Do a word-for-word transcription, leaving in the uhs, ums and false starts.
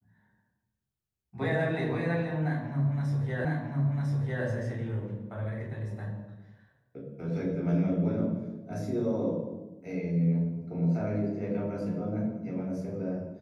Voy a darle, voy a darle una, una, unas ojeadas, una- una- unas ojeadas a ese libro para ver qué tal está. Perfecto, Emanuel. Bueno, ha sido, eh, como sabes, yo estoy acá en Barcelona, ya van a ser las